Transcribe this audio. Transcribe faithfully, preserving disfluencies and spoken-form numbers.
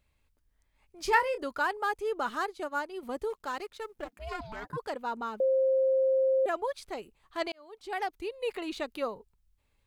જ્યારે દુકાનમાંથી બહાર જવાની વધુ કાર્યક્ષમ પ્રક્રિયા લાગુ કરવામાં આવી, ત્યારે મને રમૂજ થઈ અને હું ઝડપથી નીકળી શક્યો.